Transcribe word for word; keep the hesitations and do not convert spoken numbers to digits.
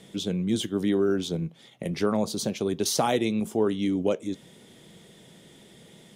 and music reviewers and, and journalists essentially deciding for you what is